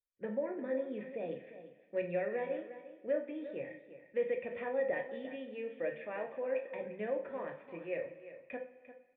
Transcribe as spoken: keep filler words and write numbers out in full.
The more money you save. When you're ready, we'll be here. Visit capella dot e d u for a trial course at no cost to you. Cap-